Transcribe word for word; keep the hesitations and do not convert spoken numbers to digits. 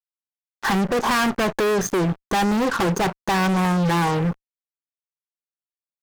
หันไปทางประตูสิตอนนี้เขาจับตามองเรา